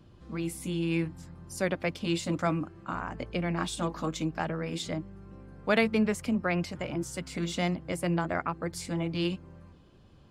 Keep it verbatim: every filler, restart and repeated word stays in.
receive certification from uh, the International Coaching Federation. What I think this can bring to the institution is another opportunity